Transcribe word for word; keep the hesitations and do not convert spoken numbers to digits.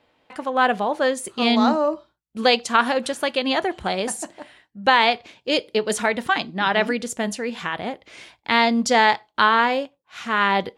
of a lot of vulvas Hello. in Lake Tahoe, just like any other place. But it, it was hard to find. Not mm-hmm. every dispensary had it. And uh, I had